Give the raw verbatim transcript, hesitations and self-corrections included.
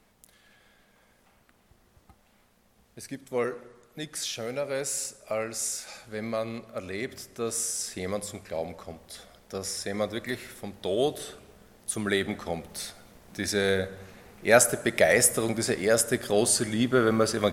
Es gibt wohl nichts Schöneres, als wenn man erlebt, dass jemand zum Glauben kommt, dass jemand wirklich vom Tod zum Leben kommt. Diese erste Begeisterung, diese erste große Liebe, wenn man das Evangelium